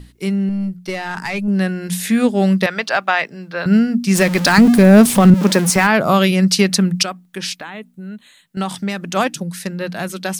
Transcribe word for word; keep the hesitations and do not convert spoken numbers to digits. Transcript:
in der eigenen Führung der Mitarbeitenden dieser Gedanke von potenzialorientiertem Job gestalten noch mehr Bedeutung findet. Also dass